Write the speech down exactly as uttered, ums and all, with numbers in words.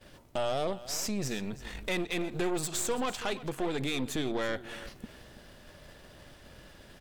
all season. And and there was so much hype before the game too, where